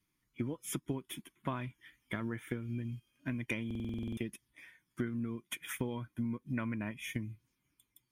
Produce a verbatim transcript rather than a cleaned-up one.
He was supported by Gary Filmon and against Bruno for the nomination.